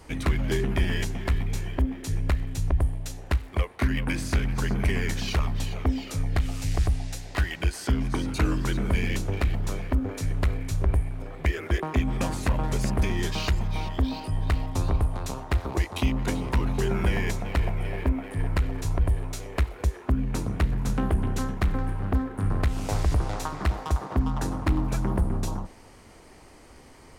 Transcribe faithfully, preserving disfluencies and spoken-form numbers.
Between the end, no pre-desegregation, pre-self-determinate, barely enough from the station. We keep it good relate.